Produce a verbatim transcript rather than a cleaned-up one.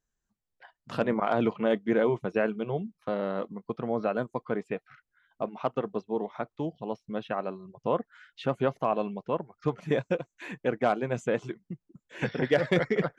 اتخانق مع اهله خناقه كبيره قوي، فزعل منهم، فمن كتر ما هو زعلان فكر يسافر. اما حضر الباسبور وحاجته خلاص ماشي على المطار، شاف يافطة على المطار مكتوب لي ارجع لنا سالم. رجع.